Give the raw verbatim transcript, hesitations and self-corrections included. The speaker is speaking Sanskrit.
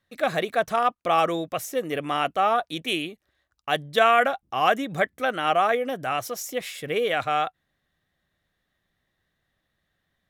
पौराणिकहरिकथाप्रारूपस्य निर्माता इति अज्जाड आदिभट्लनारायणदासस्य श्रेयः।